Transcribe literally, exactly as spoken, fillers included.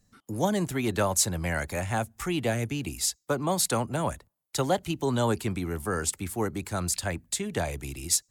One in three adults in America have pre-diabetes, but most don't know it. To let people know it can be reversed before it becomes type two diabetes,